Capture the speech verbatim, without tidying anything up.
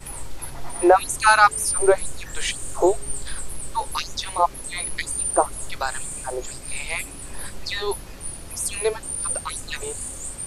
नमस्कार, आप सुन रहे हैं तुषार को। तो आज हम आपको एक ऐसी कहानी के बारे में बताने चाहते हैं जो सुनने में बहुत आम लगे